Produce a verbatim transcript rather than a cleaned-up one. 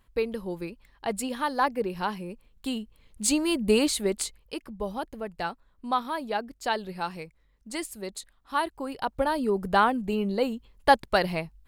ਪਿੰਡ ਹੋਵੇ, ਅਜਿਹਾ ਲੱਗ ਰਿਹਾ ਹੈ ਕਿ ਜਿਵੇਂ ਦੇਸ਼ ਵਿੱਚ ਇੱਕ ਬਹੁਤ ਵੱਡਾ ਮਹਾਯੱਗ ਚੱਲ ਰਿਹਾ ਹੈ, ਜਿਸ ਵਿੱਚ ਹਰ ਕੋਈ ਆਪਣਾ ਯੋਗਦਾਨ ਦੇਣ ਲਈ ਤਤਪਰ ਹੈ।